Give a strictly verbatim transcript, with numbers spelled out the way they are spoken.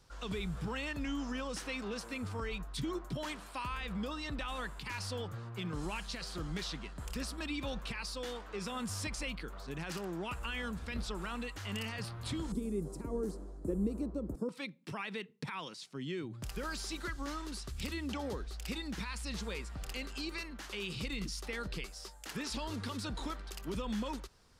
of a brand new real estate listing for a two point five million dollar castle in Rochester, Michigan. This medieval castle is on six acres. It has a wrought iron fence around it, and it has two gated towers that make it the perfect private palace for you. There are secret rooms, hidden doors, hidden passageways, and even a hidden staircase. This home comes equipped with a moat